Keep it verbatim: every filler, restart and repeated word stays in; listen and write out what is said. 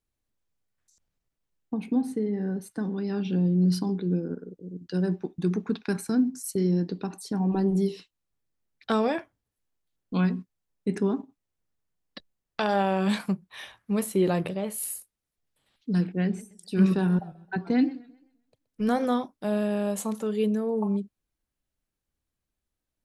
Franchement, c'est euh, c'est un voyage, euh, il me semble, euh, de, rêve de beaucoup de personnes, c'est euh, de partir en Maldives. Ah ouais? Ouais. Et toi? Euh, moi, c'est la Grèce. La Grèce. Tu veux faire euh, Athènes? Non, non, euh, Santorino ou Mi-